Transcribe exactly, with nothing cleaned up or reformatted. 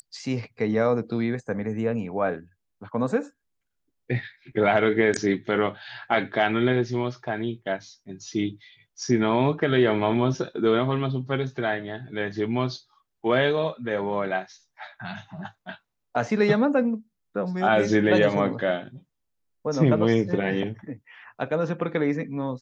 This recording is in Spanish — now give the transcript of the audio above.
si es que allá donde tú vives también les digan igual. ¿Las conoces? Claro que sí, pero acá no le decimos canicas en sí, sino que lo llamamos de una forma súper extraña, le decimos juego de bolas. ¿Así le llaman tan, tan medio, medio Así le extraño llamo su nombre? acá. Bueno, Sí, acá no muy sé, extraño. acá no sé por qué le dicen, no,